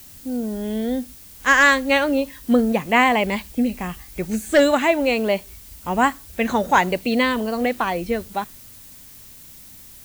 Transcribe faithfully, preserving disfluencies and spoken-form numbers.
อืมอ่ะงั้นเอางี้มึงอยากได้อะไรไหมที่อเมริกาเดี๋ยวกูซื้อมาให้มึงเองเลยเอาปะเป็นของขวัญเดี๋ยวปีหน้ามึงก็ต้องได้ไปเชื่อกูปะ